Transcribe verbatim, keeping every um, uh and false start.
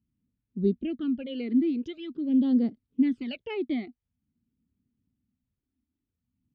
விப்ரோ கம்பெனில இருந்து இன்டர்வியூக்கு வந்தாங்க. நான் செலக்ட் ஆயிட்டேன்.